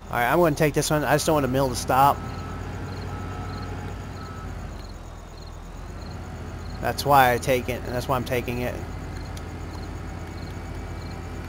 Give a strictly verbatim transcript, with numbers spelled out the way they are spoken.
Alright, I'm going to take this one. I just don't want the mill to stop. That's why I take it, and that's why I'm taking it.